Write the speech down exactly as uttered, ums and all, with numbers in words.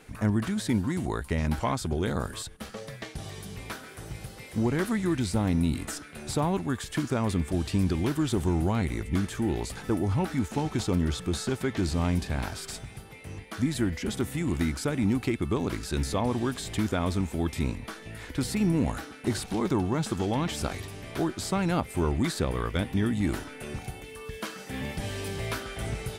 and reducing rework and possible errors. Whatever your design needs, SOLIDWORKS two thousand fourteen delivers a variety of new tools that will help you focus on your specific design tasks. These are just a few of the exciting new capabilities in SOLIDWORKS two thousand fourteen. To see more, explore the rest of the launch site or sign up for a reseller event near you.